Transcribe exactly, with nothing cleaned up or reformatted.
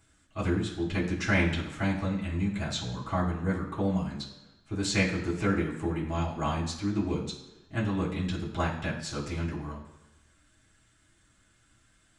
Others will take the train to the Franklin and Newcastle or Carbon River coal mines for the sake of the thirty or forty mile rides through the woods and a look into the black depths of the underworld.